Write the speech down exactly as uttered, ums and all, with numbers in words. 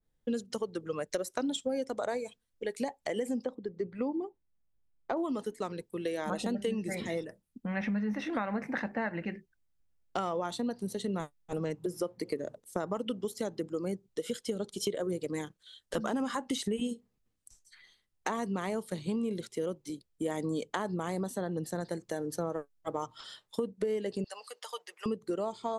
في ناس بتاخد دبلومات. طب استنى شويه، طب اريح. يقول لك لا، لازم تاخد الدبلومه اول ما تطلع من الكليه عشان علشان ما تنجز تنساش، حالك. عشان ما تنساش المعلومات اللي انت خدتها قبل كده. اه، وعشان ما تنساش المعلومات بالظبط كده. فبرضه تبصي على الدبلومات ده، في اختيارات كتير قوي يا جماعه. طب انا ما حدش ليه قعد معايا وفهمني الاختيارات دي؟ يعني قعد معايا مثلا من سنه ثالثه، من سنه رابعه، خد بالك انت ممكن تاخد دبلومه جراحه